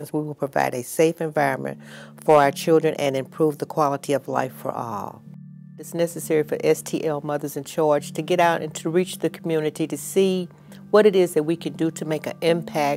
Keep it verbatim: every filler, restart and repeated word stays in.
We will provide a safe environment for our children and improve the quality of life for all. It's necessary for S T L Mothers in Charge to get out and to reach the community to see what it is that we can do to make an impact